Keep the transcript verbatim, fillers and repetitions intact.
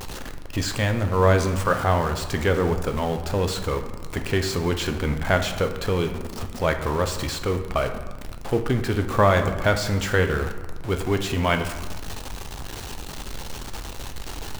He scanned the horizon for hours together with an old telescope, the case of which had been patched up till it looked like a rusty stovepipe, hoping to descry the passing trader with which he might have